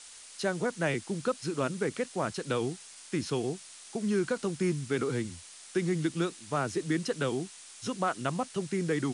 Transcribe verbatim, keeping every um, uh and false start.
Trang web này cung cấp dự đoán về kết quả trận đấu, tỷ số, cũng như các thông tin về đội hình, tình hình lực lượng và diễn biến trận đấu, giúp bạn nắm bắt thông tin đầy đủ.